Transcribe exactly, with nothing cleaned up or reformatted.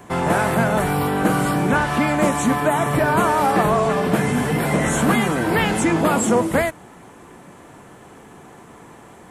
Uh-huh. Knocking at your back door. Sweet Nancy was so fancy.